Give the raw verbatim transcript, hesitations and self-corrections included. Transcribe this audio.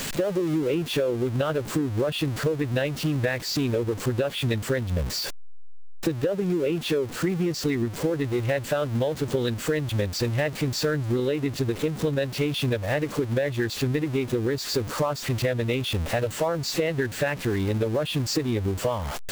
W H O would not approve Russian COVID nineteen vaccine over production infringements. The W H O previously reported it had found multiple infringements and had concerns related to the implementation of adequate measures to mitigate the risks of cross-contamination at a farm standard factory in the Russian city of Ufa.